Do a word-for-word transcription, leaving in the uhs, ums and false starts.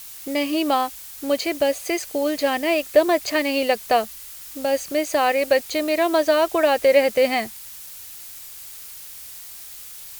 नहीं माँ, मुझे बस से स्कूल जाना एकदम अच्छा नहीं लगता। बस में सारे बच्चे मेरा मजाक उड़ाते रहते हैं।